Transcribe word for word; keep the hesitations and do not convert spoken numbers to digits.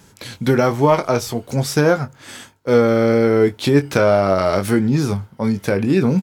de la voir à son concert, euh, qui est à Venise, en Italie, donc.